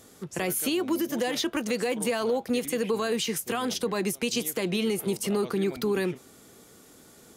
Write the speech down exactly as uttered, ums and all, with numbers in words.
Россия будет и дальше продвигать диалог нефтедобывающих стран, чтобы обеспечить стабильность нефтяной конъюнктуры.